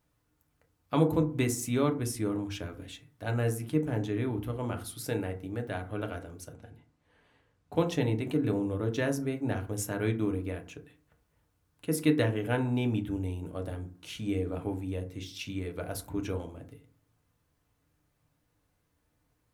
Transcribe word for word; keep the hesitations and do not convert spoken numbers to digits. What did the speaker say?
اما کند بسیار بسیار مشوشه. در نزدیکی پنجره اتاق مخصوص ندیمه در حال قدم زدنه. کند شنیده که لئونورا جذب یک نغمه سرای دوره‌گرد شده. کسی که دقیقاً نمیدونه این آدم کیه و هویتش چیه و از کجا آمده.